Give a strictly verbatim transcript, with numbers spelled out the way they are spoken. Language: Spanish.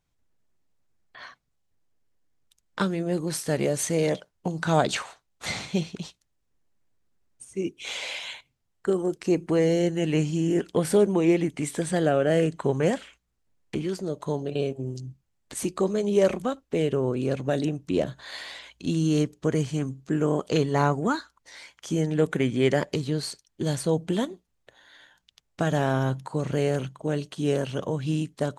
A mí me gustaría ser un caballo. Sí, como que pueden elegir o son muy elitistas a la hora de comer. Ellos no comen, sí comen hierba, pero hierba limpia. Y, eh, por ejemplo, el agua, quien lo creyera, ellos la soplan para correr cualquier hojita,